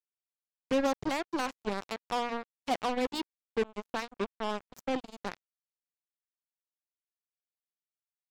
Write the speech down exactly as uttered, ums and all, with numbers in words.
They were planned last year and all had already been designed before Mister Lee died.